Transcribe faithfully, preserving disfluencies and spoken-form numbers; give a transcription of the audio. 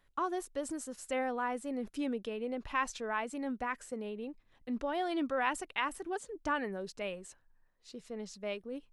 All this business of sterilizing and fumigating and pasteurizing and vaccinating and boiling in boracic acid wasn't done in those days, she finished vaguely.